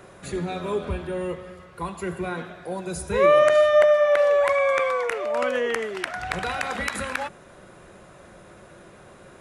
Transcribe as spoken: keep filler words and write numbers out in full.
You have opened your country flag on the stage. Woo!